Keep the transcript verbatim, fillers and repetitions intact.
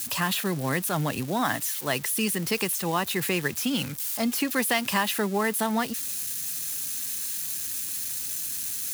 Cash rewards on what you want, like season tickets to watch your favorite team, and two percent cash rewards on what you...